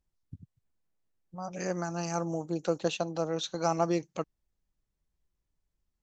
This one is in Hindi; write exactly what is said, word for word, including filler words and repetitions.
अरे मैंने यार मूवी तो क्या शानदार है, उसका गाना भी एक